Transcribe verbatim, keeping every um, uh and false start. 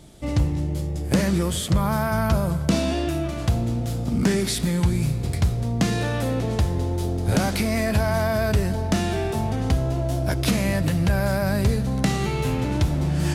And your smile makes me weak. I can't hide it, I can't deny it.